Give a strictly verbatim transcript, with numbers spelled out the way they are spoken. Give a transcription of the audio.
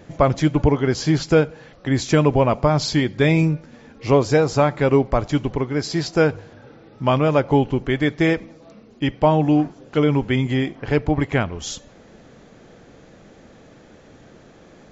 Partido Progressista, Cristiano Bonaparte, D E M, José Zácaro, Partido Progressista, Manuela Couto, P D T e Paulo Clenubing, Republicanos.